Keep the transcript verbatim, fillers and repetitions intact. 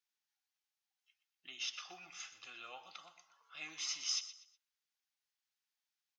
Les Schtroumpfs de l'Ordre réussissent.